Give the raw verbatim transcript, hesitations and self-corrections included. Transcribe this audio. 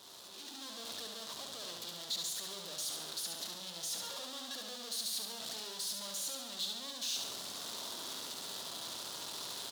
nu bet kada operatyvinčias kalėdas sausio mėnesį. Ko man kada nesusivokti jausmuose, nežinau iš